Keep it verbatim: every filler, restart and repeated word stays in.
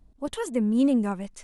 What was the meaning of it?